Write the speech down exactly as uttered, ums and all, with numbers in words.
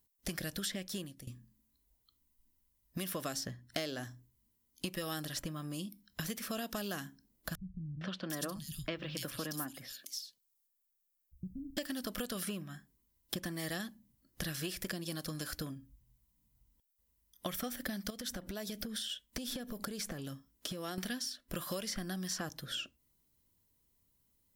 την κρατούσε ακίνητη. «Μην φοβάσαι, έλα», είπε ο άνδρας στη μαμή, αυτή τη φορά απαλά, καθώς στο νερό έβρεχε το φόρεμά της. Έκανε το πρώτο βήμα και τα νερά τραβήχτηκαν για να τον δεχτούν. Ορθώθηκαν τότε στα πλάγια τους τείχη από κρίσταλο και ο άνδρας προχώρησε ανάμεσά τους.